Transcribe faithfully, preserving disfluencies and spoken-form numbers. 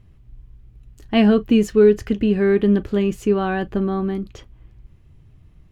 I hope these words could be heard in the place you are at the moment.